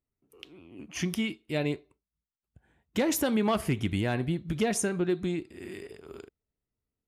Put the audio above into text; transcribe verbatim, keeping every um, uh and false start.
Çünkü yani gerçekten bir mafya gibi, yani bir, bir gerçekten böyle bir